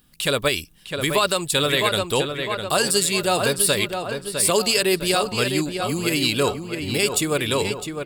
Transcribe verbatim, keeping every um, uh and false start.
వ్యాఖ్యలపై వివాదం చెలరేగడంతో Al Jazeera website Saudi Arabia మరియు యూఏఈలో మే చివరిలో